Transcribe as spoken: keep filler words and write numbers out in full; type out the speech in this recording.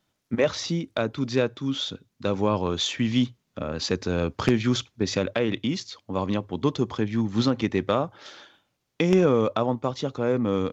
Merci à toutes et à tous d'avoir euh, suivi euh, cette euh, preview spéciale A L East. On va revenir pour d'autres previews, vous inquiétez pas. Et euh, avant de partir quand même, euh,